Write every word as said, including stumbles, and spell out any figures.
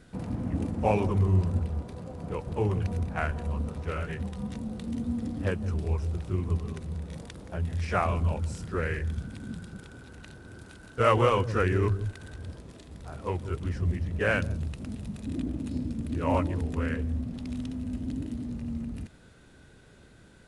You follow the moon, your only companion on the journey. Head towards the full moon, and you shall not stray. Farewell, Treyu. I hope that we shall meet again. Be on your way.